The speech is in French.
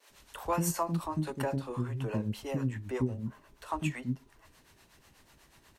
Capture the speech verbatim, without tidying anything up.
trois cent trente-quatre rue de la Pierre du Perron, trente-huit,